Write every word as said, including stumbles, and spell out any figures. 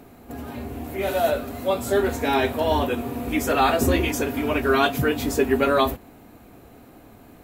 We had a one service guy called, and he said, honestly, he said, if you want a garage fridge, he said, you're better off